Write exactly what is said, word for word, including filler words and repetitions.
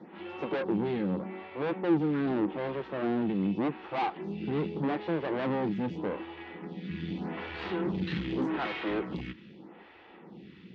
To get real, move things around and change your surroundings, use props, create connections that never existed. It's kind of cute.